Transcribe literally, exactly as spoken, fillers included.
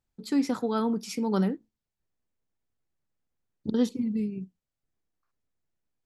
mucho y se ha jugado muchísimo con él. No sé si...